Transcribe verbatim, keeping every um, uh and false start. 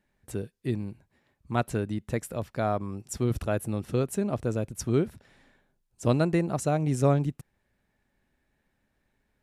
in Mathe die Textaufgaben zwölf, dreizehn und vierzehn auf der Seite zwölf, sondern denen auch sagen, die sollen die